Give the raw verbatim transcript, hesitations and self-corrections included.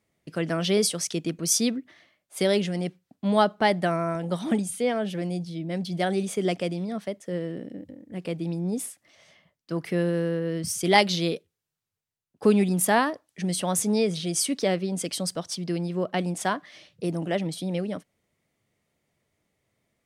école d'ingé, sur ce qui était possible. C'est vrai que je venais, moi, pas d'un grand lycée, hein, je venais du, même du dernier lycée de l'académie, en fait, euh, l'académie de Nice. Donc, euh, c'est là que j'ai connu l'INSA. Je me suis renseignée, j'ai su qu'il y avait une section sportive de haut niveau à l'INSA. Et donc là, je me suis dit, mais oui, en fait.